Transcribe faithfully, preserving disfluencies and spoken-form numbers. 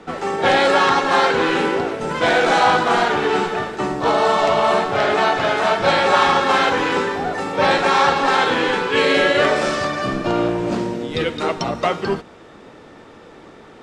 Bella Marie, Bella Marie, oh Bella, Bella, Bella Marie, Bella Marie, Jedna baba, druga.